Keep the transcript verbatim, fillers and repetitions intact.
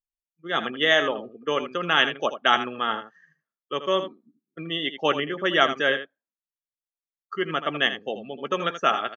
ทุกอย่างมันแย่ลง ผมโดนเจ้านายนั้นกดดันลงมา แล้วก็มันมีอีกคนหนึ่งที่พยายามจะ ขึ้นมาตำแหน่งผม ผมก็ต้องรักษา